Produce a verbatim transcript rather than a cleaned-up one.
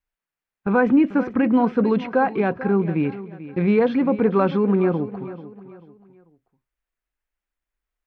Возница спрыгнул с облучка и открыл дверь. Вежливо предложил мне руку.